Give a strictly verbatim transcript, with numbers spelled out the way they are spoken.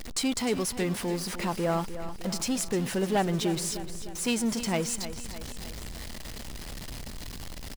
two tablespoonfuls of caviar and a teaspoonful of lemon juice, seasoned to taste.